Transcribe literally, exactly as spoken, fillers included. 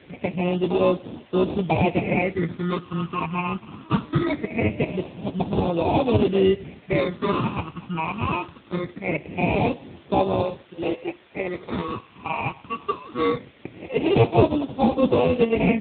Behind the wall, go to the behind the house, and see us in the house. Behind the other one is, there's a small house, there's a house, follow, like, it's kind of a house.